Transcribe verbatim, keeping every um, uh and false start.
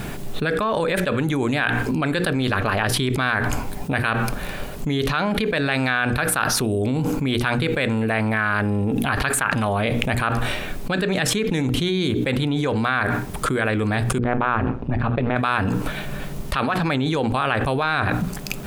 แล้วก็ โอ เอฟ ดับเบิลยู เนี่ยมันก็จะมีหลากหลายอาชีพมากนะครับมีทั้งที่เป็นแรงงานทักษะสูงมีทั้งที่เป็นแรงงานทักษะน้อยนะครับมันจะมีอาชีพหนึ่งที่เป็นที่นิยมมากคืออะไรรู้ไหมคือแม่บ้านนะครับเป็นแม่บ้านถามว่าทำไมนิยมเพราะอะไรเพราะว่า